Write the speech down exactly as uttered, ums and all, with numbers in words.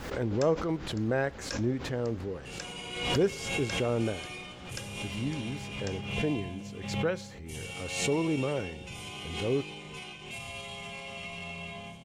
And welcome to Mac's Newtown Voice. This is John Mack. The views and opinions expressed here are solely mine and those